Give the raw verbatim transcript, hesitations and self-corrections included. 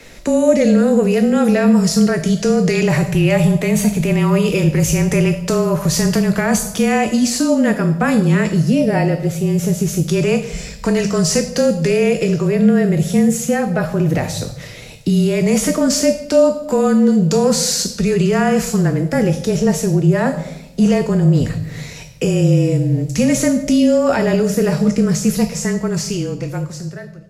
Por el nuevo gobierno hablábamos hace un ratito de las actividades intensas que tiene hoy el presidente electo José Antonio Kast, que hizo una campaña y llega a la presidencia, si se quiere, con el concepto del gobierno de emergencia bajo el brazo. Y en ese concepto con dos prioridades fundamentales, que es la seguridad y la economía. Eh, ¿Tiene sentido a la luz de las últimas cifras que se han conocido del Banco Central?